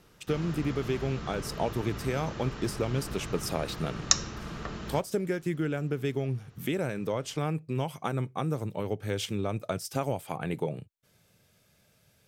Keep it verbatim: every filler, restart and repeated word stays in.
Stimmen, die die Bewegung als autoritär und islamistisch bezeichnen. Trotzdem gilt die Gülen-Bewegung weder in Deutschland noch einem anderen europäischen Land als Terrorvereinigung.